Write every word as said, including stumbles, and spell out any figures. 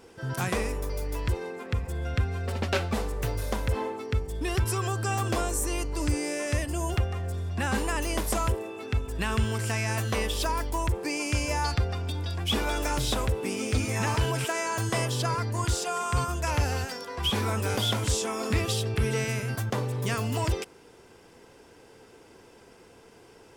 Aye. Nitumuka mazitu yenu na nalinso na mutlaya shakupia shivanga shopia na mutlaya shakushonga shivanga shoshonga nishpile nyamut